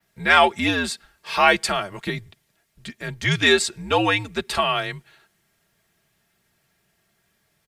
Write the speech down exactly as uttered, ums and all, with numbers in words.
Now is high time. Okay, and do this knowing the time